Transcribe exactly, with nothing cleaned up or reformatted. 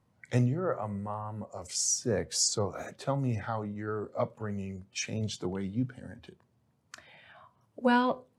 And you're a mom of six, so tell me how your upbringing changed the way you parented. Well,